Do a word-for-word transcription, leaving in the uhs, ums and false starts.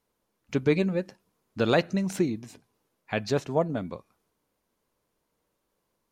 To begin with, the Lightning Seeds had just one member.